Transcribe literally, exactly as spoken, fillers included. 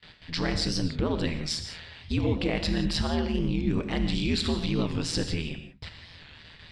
dresses and buildings, you will get an entirely new and useful view of the city.